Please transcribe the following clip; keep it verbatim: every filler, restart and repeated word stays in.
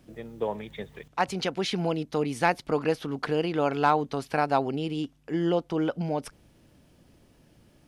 din două mii cincisprezece. Ați început și monitorizați progresul lucrărilor la Autostrada Unirii, lotul Moț.